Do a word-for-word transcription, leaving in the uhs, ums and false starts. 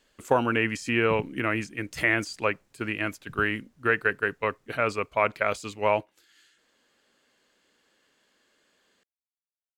former Navy SEAL. You know, he's intense, like to the nth degree. Great, great, great book. Has a podcast as well.